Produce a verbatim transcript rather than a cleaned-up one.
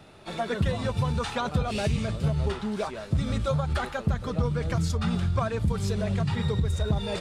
Perché io quando canto la mia rima è troppo dura. Dimmi dove attacca, attacco dove cazzo mi pare. Forse l'hai capito, questa è la mia